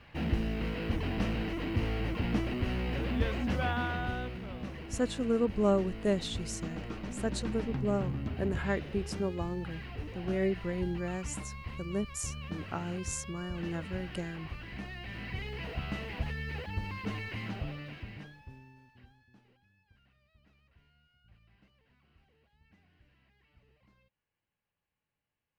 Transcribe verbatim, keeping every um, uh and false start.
Such a little blow with this, she said. Such a little blow, and the heart beats no longer. The weary brain rests, the lips and eyes smile never again.